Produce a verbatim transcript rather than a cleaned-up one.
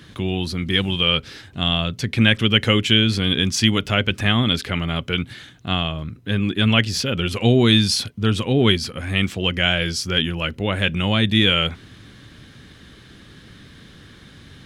schools and be able to uh, to connect with the coaches and, and see what type of talent is coming up. And um, and and like you said, there's always there's always a handful of guys that you're like, boy, I had no idea